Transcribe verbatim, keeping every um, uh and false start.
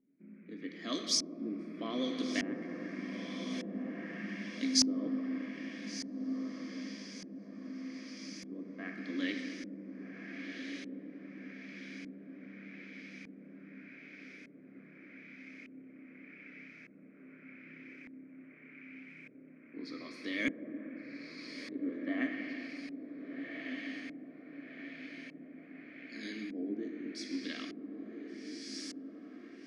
If it helps, then follow the back, like so. Roll the back of the leg. Pulls it off there. Get rid of that. And hold it and smooth it out.